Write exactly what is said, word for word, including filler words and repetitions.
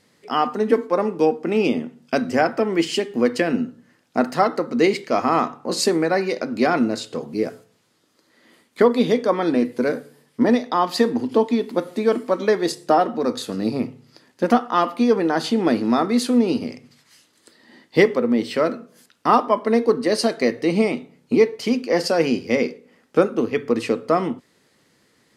आपने जो परम गोपनीय अध्यात्म विषयक वचन अर्थात उपदेश कहा, उससे मेरा ये अज्ञान नष्ट हो गया। क्योंकि हे कमल नेत्र, मैंने आपसे भूतों की उत्पत्ति और परलय विस्तार पूर्वक सुने हैं तथा आपकी अविनाशी महिमा भी सुनी है। हे परमेश्वर, आप अपने को जैसा कहते हैं ये ठीक ऐसा ही है, परंतु हे पुरुषोत्तम,